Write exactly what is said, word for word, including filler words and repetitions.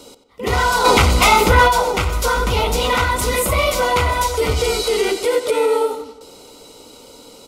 Roll and roll, forgetting on to the saber. Do do do do do do.